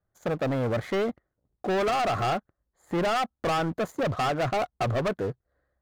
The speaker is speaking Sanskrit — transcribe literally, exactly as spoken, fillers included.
सहस्रतमे वर्षे कोलारः सिराप्रान्तस्य भागः अभवत्।